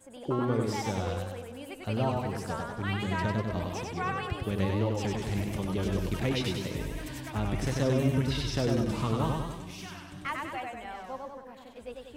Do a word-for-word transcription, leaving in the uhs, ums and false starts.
Almost sad, a laughing stock when you turn up parts of Europe where they're not so dependent on the own occupation thing, uh, because they're so British, so hung up.